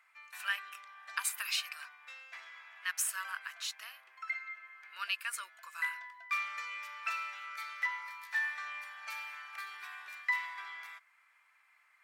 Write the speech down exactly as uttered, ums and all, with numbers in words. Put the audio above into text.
Flek a strašidla. Napsala a čte Monika Zoubková.